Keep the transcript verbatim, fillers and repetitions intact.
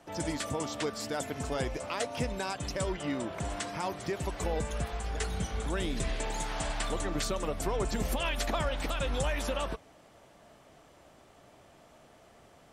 To these post splits, Steph and Klay, I cannot tell you how difficult. Green looking for someone to throw it to, finds Curry, cutting, lays it up.